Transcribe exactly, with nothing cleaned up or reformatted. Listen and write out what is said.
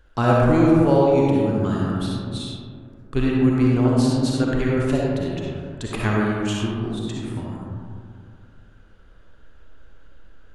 I approve of all you do in my absence, but it would be nonsense and appear affected to carry your scruples too far.